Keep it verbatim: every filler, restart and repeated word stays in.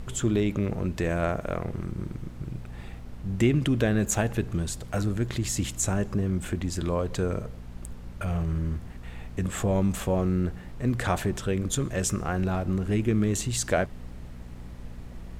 zu legen und der ähm, dem du deine Zeit widmest, also wirklich sich Zeit nehmen für diese Leute ähm, in Form von einen Kaffee trinken, zum Essen einladen, regelmäßig Skype